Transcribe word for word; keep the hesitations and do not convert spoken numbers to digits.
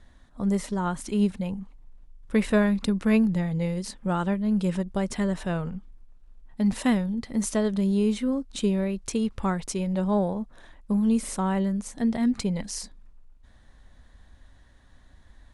on this last evening, preferring to bring their news rather than give it by telephone, and found, instead of the usual cheery tea party in the hall, only silence and emptiness.